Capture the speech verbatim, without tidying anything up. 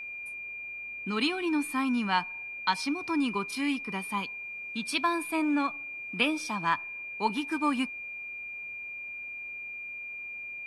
乗り降りの際には足元にご注意ください。いちばん線の電車は荻窪行き